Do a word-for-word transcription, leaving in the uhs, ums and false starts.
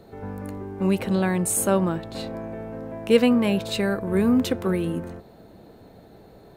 And we can learn so much, giving nature room to breathe